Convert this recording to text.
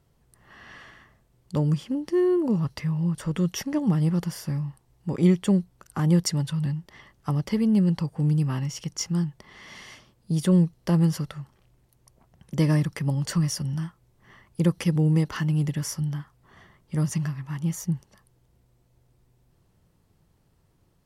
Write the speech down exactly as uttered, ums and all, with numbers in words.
너무 힘든 것 같아요. 저도 충격 많이 받았어요. 뭐 일종 아니었지만 저는 아마 태빈님은 더 고민이 많으시겠지만 이종 따면서도 내가 이렇게 멍청했었나? 이렇게 몸에 반응이 느렸었나? 이런 생각을 많이 했습니다.